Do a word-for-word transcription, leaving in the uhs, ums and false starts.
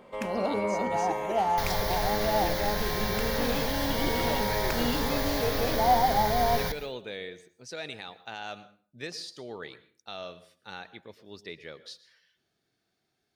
good old days. So anyhow, um, this story of uh, April Fool's Day jokes